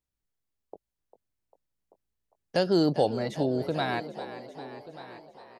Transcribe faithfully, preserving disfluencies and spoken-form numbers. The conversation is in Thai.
ก็คือผมเนี่ยชูขึ้นมา